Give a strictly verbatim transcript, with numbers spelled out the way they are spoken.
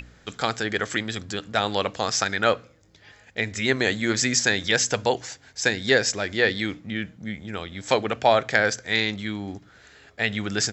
of content. You get a free music download upon signing up. And D M me at U F Z saying yes to both. Saying yes, like, yeah, you, you, you, you know, you fuck with a podcast and you, and you would listen